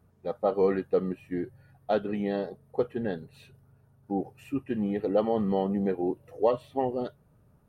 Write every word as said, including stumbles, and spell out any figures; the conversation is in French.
La parole est à Monsieur Adrien Quatennens, pour soutenir l'amendement numéro trois cent vingt.